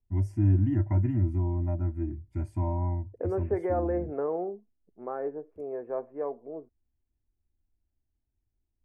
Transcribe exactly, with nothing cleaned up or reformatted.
Você lia quadrinhos ou nada a ver? É só Eu não questão da cheguei a ler, sua. não, mas assim, eu já vi alguns